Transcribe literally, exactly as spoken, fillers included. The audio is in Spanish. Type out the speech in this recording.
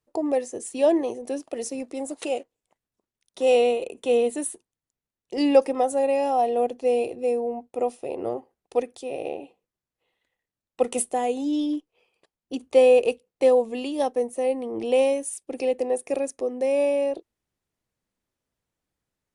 conversaciones. Entonces, por eso yo pienso que, que, que eso es lo que más agrega valor de, de un profe, ¿no? Porque, porque está ahí y te, eh, te obliga a pensar en inglés, porque le tenés que responder.